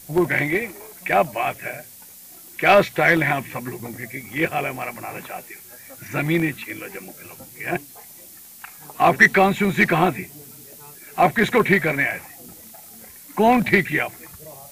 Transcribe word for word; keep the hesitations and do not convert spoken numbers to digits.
वो कहेंगे क्या बात है, क्या स्टाइल है आप सब लोगों के कि ये हाल हमारा बनाना चाहते हो, जमीनें छीन लो जम्मू के लोगों की। है आपकी कॉन्स्टिट्यूंसी कहाँ थी, आप किसको ठीक करने आए थे, कौन ठीक किया आपने?